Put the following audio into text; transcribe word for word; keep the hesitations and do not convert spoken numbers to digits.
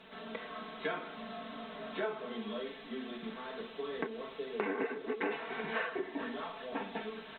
Jump. Jump. I mean, life usually behind the play, once they are not wanting to.